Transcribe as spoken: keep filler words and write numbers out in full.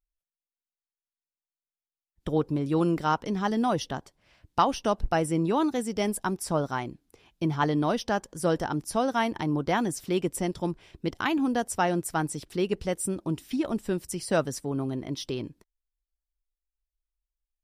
Droht Millionengrab in Halle-Neustadt. Baustopp bei Seniorenresidenz am Zollrhein. In Halle-Neustadt sollte am Zollrhein ein modernes Pflegezentrum mit hundertzweiundzwanzig Pflegeplätzen und vierundfünfzig Servicewohnungen entstehen.